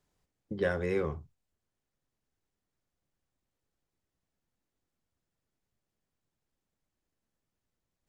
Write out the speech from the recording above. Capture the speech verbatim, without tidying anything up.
Ya veo.